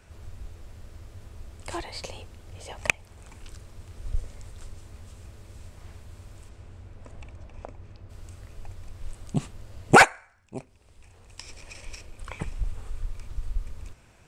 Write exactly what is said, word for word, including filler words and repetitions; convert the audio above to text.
Go to sleep. It's okay.